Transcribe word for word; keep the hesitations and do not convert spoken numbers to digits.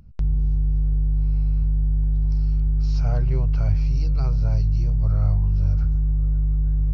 салют афина зайди в браузер